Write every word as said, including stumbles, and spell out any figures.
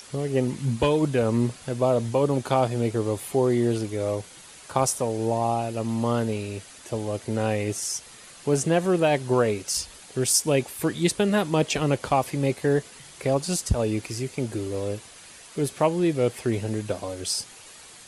Again, Bodum. I bought a Bodum coffee maker about four years ago. Cost a lot of money to look nice. Was never that great. There's like, for you spend that much on a coffee maker. Okay, I'll just tell you because you can Google it. It was probably about three hundred dollars.